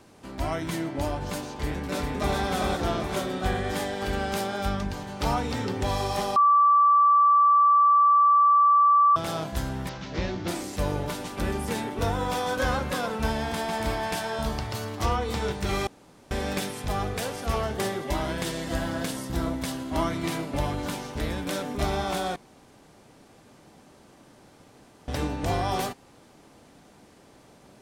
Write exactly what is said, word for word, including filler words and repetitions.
Are you washed in the blood of the Lamb? Are you washed in the soul-cleansing blood of the Lamb? Are you good and spotless? Are they white as snow? Are you washed in the blood? You walk